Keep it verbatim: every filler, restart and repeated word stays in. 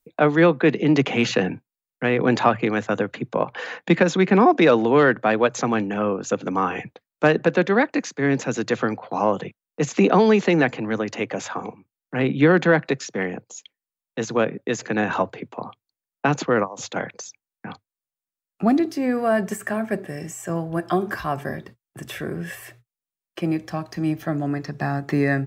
a real good indication, right, when talking with other people, because we can all be allured by what someone knows of the mind. But but the direct experience has a different quality. It's the only thing that can really take us home, right? Your direct experience is what is going to help people. That's where it all starts. Yeah. When did you uh, discover this or when uncovered the truth? Can you talk to me for a moment about the uh,